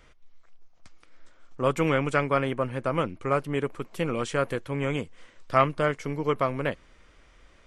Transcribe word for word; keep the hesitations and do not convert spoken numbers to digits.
러중 외무장관의 이번 회담은 블라디미르 푸틴 러시아 대통령이 다음 달 중국을 방문해